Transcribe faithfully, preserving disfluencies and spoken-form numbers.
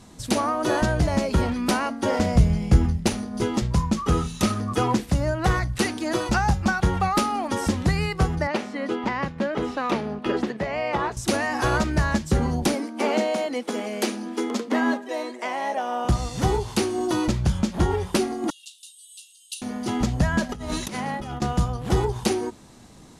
Just wanna lay in my bed. Don't feel like picking up my phone, so leave a message at the tone. Cause today I swear I'm not doing anything, nothing at all. Woo-hoo, woo-hoo, nothing at all. Woo-hoo.